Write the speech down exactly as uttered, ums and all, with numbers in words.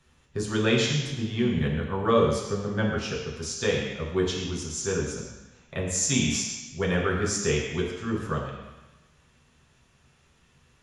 His relation to the Union arose from the membership of the state of which he was a citizen, and ceased whenever his state withdrew from it.